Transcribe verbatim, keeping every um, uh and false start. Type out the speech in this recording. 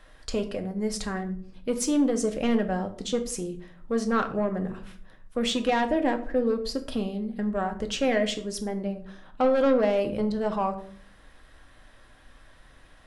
taken, and this time it seemed as if Annabel, the gypsy, was not warm enough, for she gathered up her loops of cane and brought the chair she was mending a little way into the hall.